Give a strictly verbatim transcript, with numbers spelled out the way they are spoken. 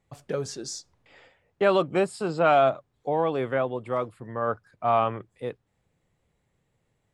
doses? Yeah, look, this is a orally available drug from Merck. Um, it